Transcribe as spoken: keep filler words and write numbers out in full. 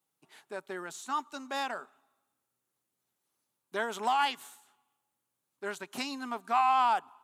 that there is something better. There's life. There's the kingdom of God.